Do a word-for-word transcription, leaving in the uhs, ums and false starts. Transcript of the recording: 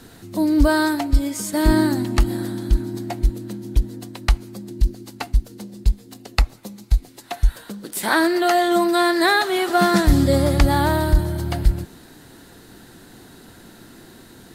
Umbanje sana uthando elunganami bandela